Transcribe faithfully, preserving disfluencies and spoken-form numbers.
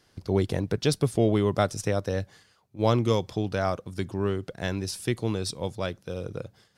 the weekend. But just before we were about to stay out there, one girl pulled out of the group, and this fickleness of like the the